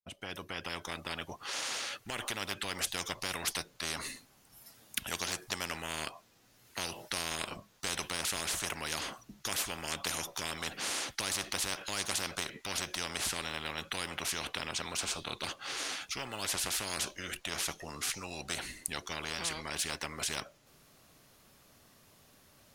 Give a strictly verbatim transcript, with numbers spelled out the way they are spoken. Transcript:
P to P:tä, joka on tämä niin kuin markkinointitoimisto, joka perustettiin, joka sitten nimenomaan auttaa P to P SaaS-firmoja kasvamaan tehokkaammin. Tai sitten se aikaisempi positio, missä olin, eli olin toimitusjohtajana semmoisessa tota, suomalaisessa SaaS-yhtiössä kuin Snubi, joka oli ensimmäisiä tämmöisiä